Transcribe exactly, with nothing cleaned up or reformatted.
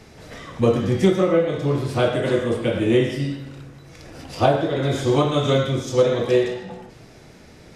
मत द्वितीय थर मैं थोड़ी साहित्य अकादेमी पुरस्कार दी जाइए। साहित्य अकादेमी सुवर्ण जयंती उत्सव मत